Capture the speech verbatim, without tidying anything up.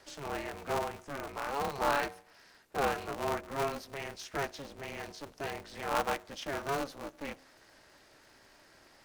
personally am going through in my own life, uh, and the Lord grows me and stretches me in some things. You know, I'd like to share those with people.